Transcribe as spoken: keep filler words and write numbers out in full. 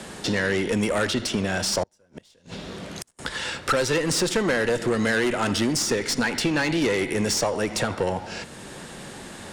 in the Argentina Salsa Mission. President and Sister Meredith were married on June sixth, nineteen ninety-eight in the Salt Lake Temple.